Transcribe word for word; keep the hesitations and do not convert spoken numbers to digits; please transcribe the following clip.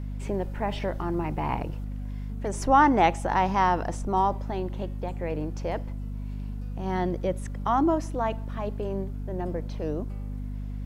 Seeing the pressure on my bag. For the swan necks, I have a small plain cake decorating tip, and it's almost like piping the number two.